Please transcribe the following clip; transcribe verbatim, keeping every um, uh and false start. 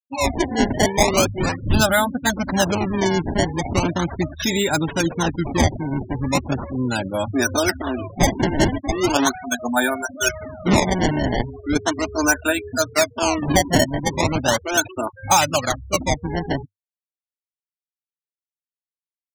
Dzień dobry, mam pytankę, czy nawiązuje się do tego, tam chwili, a dostaliśmy najpierw pierwszy, to chyba coś innego. Nie, to jest tam nie ma nakręconego majonezu. Nie, nie, nie, nie. Jest tam po prostu naklejka, to jest to. A, dobra, to po prostu.